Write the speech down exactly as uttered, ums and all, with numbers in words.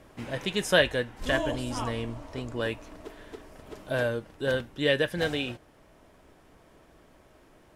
I think it's like a Japanese name. I think like, uh, uh yeah, definitely.